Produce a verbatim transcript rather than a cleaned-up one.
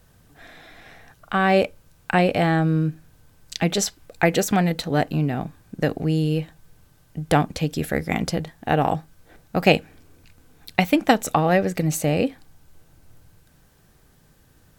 I I am I just I just wanted to let you know that we don't take you for granted at all. Okay. I think that's all I was going to say.